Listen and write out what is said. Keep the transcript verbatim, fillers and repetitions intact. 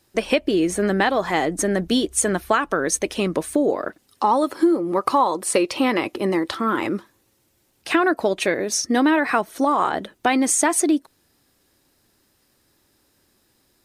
The hippies and the metalheads and the beats and the flappers that came before, all of whom were called satanic in their time. Countercultures, no matter how flawed, by necessity